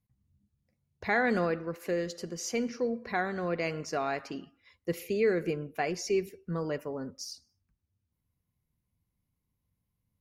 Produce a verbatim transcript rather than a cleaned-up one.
Paranoid refers to the central paranoid anxiety, the fear of invasive malevolence.